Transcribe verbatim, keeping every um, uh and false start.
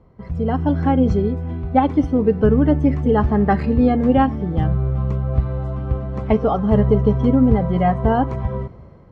الاختلاف الخارجي يعكس بالضرورة اختلافا داخليا وراثيا، حيث أظهرت الكثير من الدراسات